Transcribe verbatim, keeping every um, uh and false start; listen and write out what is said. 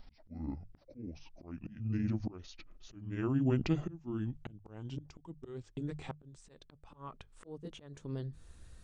were, of course, greatly in need of rest, so Mary went to her room and Brandon took a berth in the cabin set apart for the gentlemen.